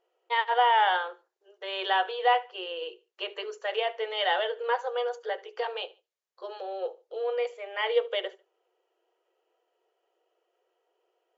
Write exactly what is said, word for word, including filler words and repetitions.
nada de la vida que, que te gustaría tener. A ver, más o menos platícame como un escenario perfecto.